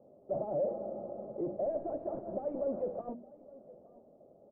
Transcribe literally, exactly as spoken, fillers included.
कहा है एक ऐसा शख्स दाई बन के सामने